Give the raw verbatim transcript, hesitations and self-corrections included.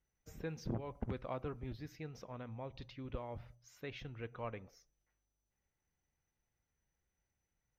since worked with other musicians on a multitude of session recordings.